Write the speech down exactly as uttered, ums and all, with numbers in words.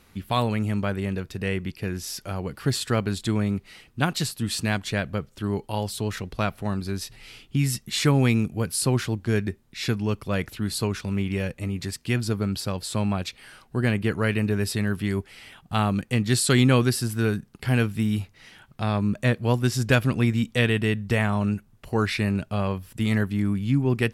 be following him by the end of today, because uh, what Chris Strub is doing, not just through Snapchat, but through all social platforms, is he's showing what social good should look like through social media, and he just gives of himself so much. We're going to get right into this interview. Um, and just so you know, this is the kind of the, um, ed- well, this is definitely the edited down portion of the interview. You will get